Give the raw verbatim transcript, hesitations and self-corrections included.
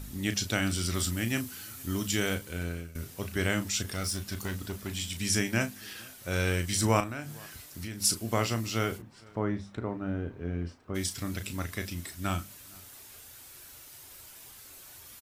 nie czytają ze zrozumieniem, ludzie e, odbierają przekazy tylko, jakby to powiedzieć, wizyjne, e, wizualne, więc uważam, że z twojej strony, e, z twojej strony taki marketing na